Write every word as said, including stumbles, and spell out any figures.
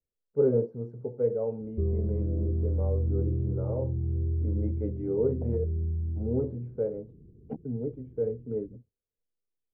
Por exemplo, se você for pegar o Mickey mesmo, o Mickey Mouse original e o Mickey de hoje, é muito diferente. Muito diferente mesmo.